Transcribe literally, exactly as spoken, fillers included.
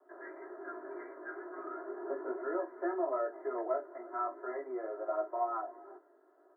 This is real similar to a Westinghouse radio that I bought